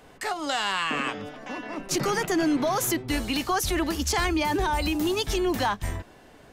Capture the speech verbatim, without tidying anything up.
Çikolatanın bol sütlü glikoz şurubu içermeyen hali Mini Kinuga.